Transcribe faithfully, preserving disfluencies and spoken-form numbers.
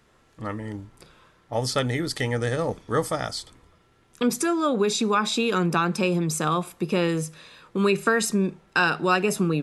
I mean, all of a sudden he was king of the hill real fast. I'm still a little wishy-washy on Dante himself because when we first, uh, well, I guess when we